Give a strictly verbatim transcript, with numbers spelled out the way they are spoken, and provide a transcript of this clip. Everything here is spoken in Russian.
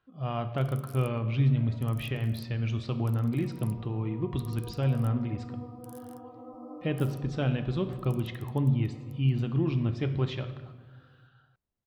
А так как в жизни мы с ним общаемся между собой на английском, то и выпуск записали на английском. Этот специальный эпизод, в кавычках, он есть и загружен на всех площадках.